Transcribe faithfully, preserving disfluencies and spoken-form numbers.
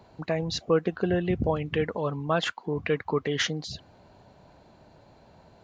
Sometimes particularly pointed or much quoted quotations.